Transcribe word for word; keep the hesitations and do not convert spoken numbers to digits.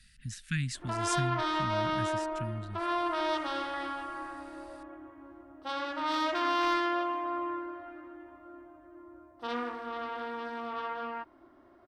His face was the same colour as his trousers.